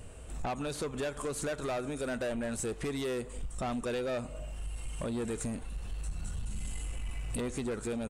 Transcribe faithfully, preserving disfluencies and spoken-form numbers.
आपने सब्जेक्ट को सिलेक्ट लाजमी करना टाइमलाइन से, फिर ये काम करेगा। और ये देखें एक ही झटके में